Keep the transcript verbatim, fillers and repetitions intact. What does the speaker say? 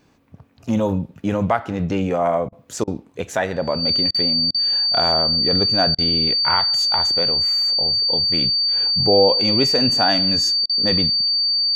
you know, you know, back in the day, you are so excited about making film. Um, you're looking at the art aspect of, of, of it. But in recent times, maybe